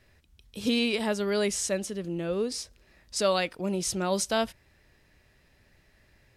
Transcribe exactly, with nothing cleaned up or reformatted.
He has a really sensitive nose, so like when he smells stuff,